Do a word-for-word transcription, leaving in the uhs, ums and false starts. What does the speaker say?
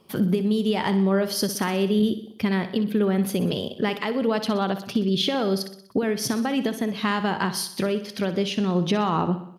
the media and more of society kind of influencing me. Like I would watch a lot of T V shows where if somebody doesn't have a, a straight traditional job,